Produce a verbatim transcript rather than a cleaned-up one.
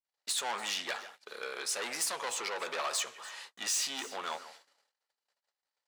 ils sont en vigilia. Euh, ça existe encore ce genre d'aberration. Ici, on est en